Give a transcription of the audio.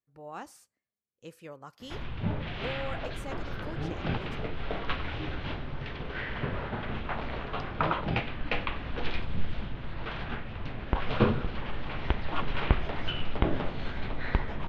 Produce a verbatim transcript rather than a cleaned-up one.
boss, if you're lucky, or executive coaching.